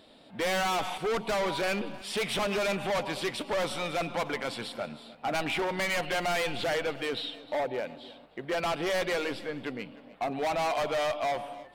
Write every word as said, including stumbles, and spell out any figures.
There are four thousand six hundred forty-six persons on public assistance, and I'm sure many of them are inside of this audience. If they're not here, they're listening to me on one or other of